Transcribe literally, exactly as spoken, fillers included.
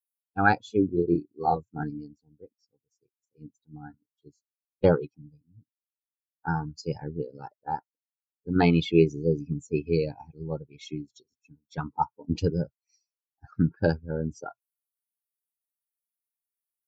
Now, I actually really love mining ends on bricks, obviously, it's the Insta-mine, which is very convenient. Um, so yeah, I really like that. The main issue is, is, as you can see here, I had a lot of issues just trying to jump up onto the um, Purpur and such.